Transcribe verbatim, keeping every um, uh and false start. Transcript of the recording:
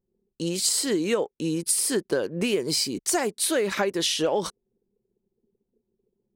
一次又一次的练习，在最嗨的时候